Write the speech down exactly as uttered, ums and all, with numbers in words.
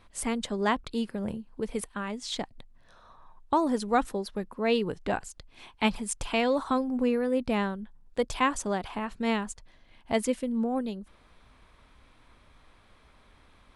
Sancho lapped eagerly, with his eyes shut. All his ruffles were grey with dust, and his tail hung wearily down, the tassel at half-mast, as if in mourning.